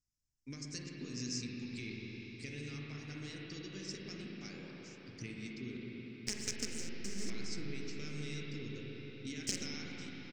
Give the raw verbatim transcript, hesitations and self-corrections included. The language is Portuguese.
Bastante coisa assim, porque querendo a parte da manhã toda vai ser para limpar, eu acho. Acredito eu. Facilmente vai a manhã toda. E à tarde